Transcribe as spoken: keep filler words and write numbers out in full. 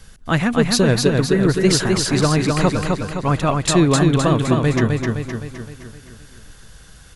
I have I observed that the rear of this house is ivy covered, right up to and above your bedroom.